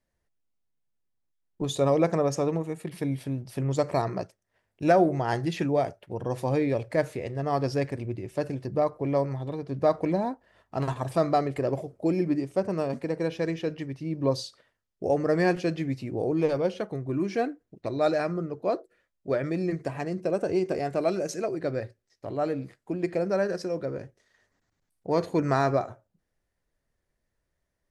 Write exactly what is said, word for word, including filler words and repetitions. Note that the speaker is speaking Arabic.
بص انا اقول لك انا بستخدمه في في في في في المذاكره عامه. لو ما عنديش الوقت والرفاهيه الكافيه ان انا اقعد اذاكر البي دي افات اللي بتتباع كلها والمحاضرات اللي بتتباع كلها، انا حرفيا بعمل كده، باخد كل البي دي افات، انا كده كده شاري شات جي بي تي بلس، واقوم راميها لشات جي بي تي واقول له يا باشا كونكلوجن وطلع لي اهم النقاط، واعمل لي امتحانين ثلاثه ايه، يعني طلع لي الاسئله واجابات، طلع لي كل الكلام ده على اسئله واجابات، وادخل معاه بقى.